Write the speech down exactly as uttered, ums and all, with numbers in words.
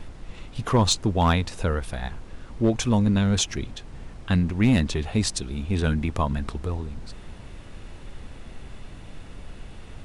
He crossed the wide thoroughfare, walked along a narrow street, and re-entered hastily his own departmental buildings.